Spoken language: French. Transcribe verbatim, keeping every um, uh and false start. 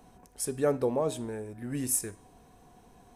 C'est bien dommage, mais lui, c'est